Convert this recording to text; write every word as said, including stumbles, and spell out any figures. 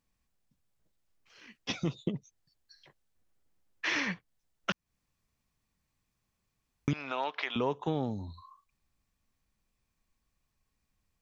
Uy, no, qué loco.